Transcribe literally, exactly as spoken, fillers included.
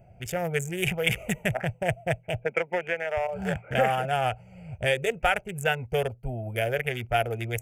Diciamo così, poi Sei troppo generoso. No, no, ehm, del Partizan Tortuga, perché vi parlo di ques